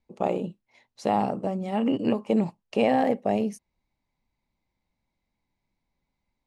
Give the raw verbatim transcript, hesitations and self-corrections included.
país. O sea, dañar lo que nos queda de país.